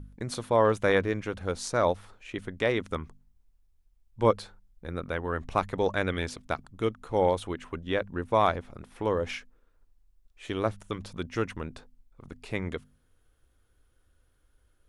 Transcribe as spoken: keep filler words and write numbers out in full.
Insofar as they had injured herself, she forgave them. But, in that they were implacable enemies of that good cause which would yet revive and flourish, she left them to the judgment of the King of